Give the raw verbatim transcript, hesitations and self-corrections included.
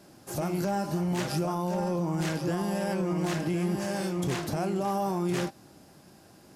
فقط مجاهد علم و دین تو طلای